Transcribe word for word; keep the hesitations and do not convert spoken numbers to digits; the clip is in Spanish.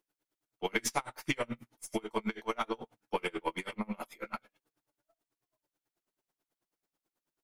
por esta acción fue condecorado por el gobierno nacional.